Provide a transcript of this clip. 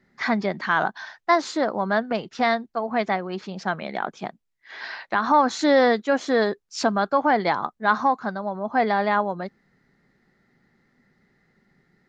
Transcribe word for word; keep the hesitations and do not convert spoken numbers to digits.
看见他了，但是我们每天都会在微信上面聊天。然后是就是什么都会聊，然后可能我们会聊聊我们